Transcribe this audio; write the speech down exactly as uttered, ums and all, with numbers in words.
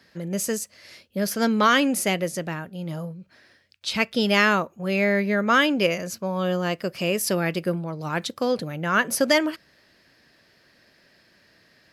And this is, you know, so the mindset is about, you know, checking out where your mind is. Well, you're like, okay, so I had to go more logical. Do I not? So then